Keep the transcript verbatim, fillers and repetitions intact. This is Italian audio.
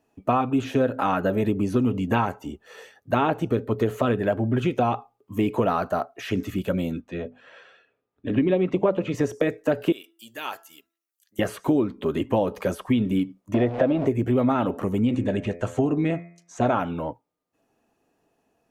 publisher ad avere bisogno di dati, dati per poter fare della pubblicità veicolata scientificamente. Nel duemilaventiquattro ci si aspetta che i dati di ascolto dei podcast, quindi direttamente di prima mano provenienti dalle piattaforme, saranno